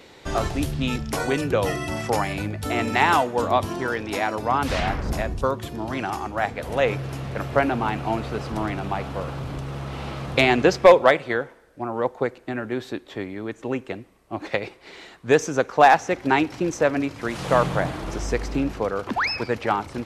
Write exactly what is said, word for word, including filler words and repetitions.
a leaky window frame, and now we're up here in the Adirondacks at Burke's Marina on Racket Lake, and a friend of mine owns this marina, Mike Burke. And this boat right here, I want to real quick introduce it to you. It's leaking, okay? This is a classic nineteen seventy-three Starcraft. It's a sixteen footer with a Johnson